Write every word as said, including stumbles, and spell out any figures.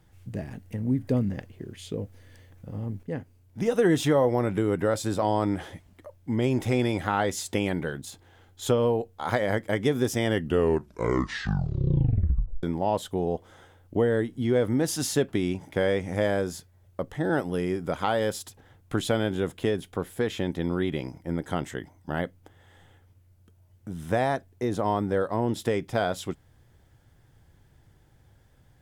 that. And we've done that here. So, um, yeah. The other issue I wanted to address is on maintaining high standards. So I, I give this anecdote in law school where you have Mississippi, okay, has apparently the highest percentage of kids proficient in reading in the country, right? That is on their own state tests.